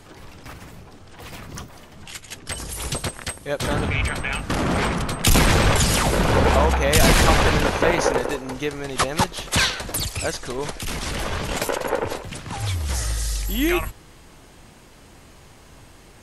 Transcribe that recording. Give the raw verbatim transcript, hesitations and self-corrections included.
Yep, found him. Okay, I pumped him in the face and it didn't give him any damage. That's cool. Yeet.